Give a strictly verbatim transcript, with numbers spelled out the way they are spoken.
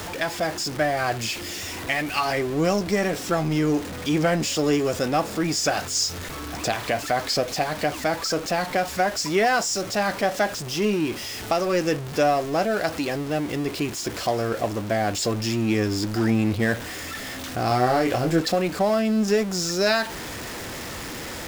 F X badge, and I will get it from you eventually with enough resets. Attack F X, attack F X, attack F X, yes, attack F X G. By the way, the, the letter at the end of them indicates the color of the badge, so G is green here. Alright, one hundred twenty coins, exact.